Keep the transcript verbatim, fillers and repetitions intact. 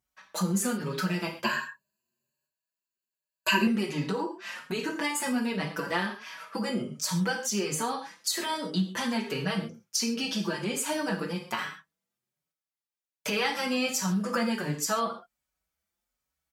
범선으로 돌아갔다. 다른 배들도 위급한 상황을 맞거나 혹은 정박지에서 출항 입항할 때만 증기기관을 사용하곤 했다. 대양항의 전 구간에 걸쳐